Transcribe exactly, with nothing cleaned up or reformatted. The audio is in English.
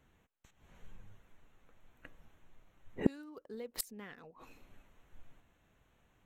Who lives now?